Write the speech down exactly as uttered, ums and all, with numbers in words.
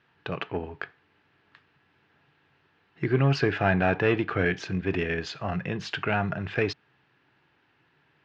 dot org. You can also find our daily quotes and videos on Instagram and Facebook.